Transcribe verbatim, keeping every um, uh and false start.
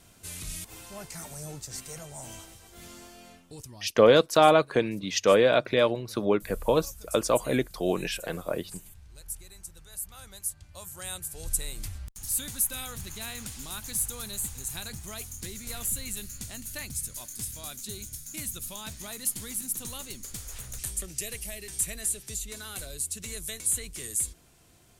Steuerzahler können die Steuererklärung sowohl per Post als auch elektronisch einreichen. Superstar of the game, Marcus Stoinis, has had a great B B L season, and thanks to Optus five G, here's the five greatest reasons to love him. From dedicated tennis aficionados to the event seekers,